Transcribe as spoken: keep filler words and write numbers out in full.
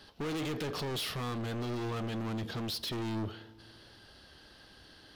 where they get their clothes from, and Lululemon when it comes to